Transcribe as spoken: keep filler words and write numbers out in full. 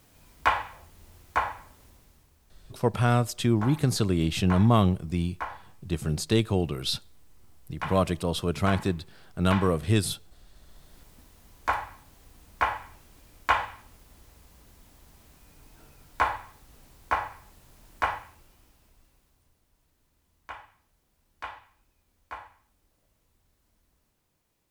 for paths to reconciliation among the different stakeholders. The project also attracted a number of his